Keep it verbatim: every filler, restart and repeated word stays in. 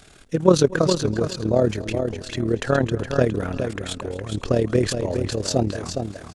It was a custom with the larger pupils to return to the playground after school and play baseball until sundown.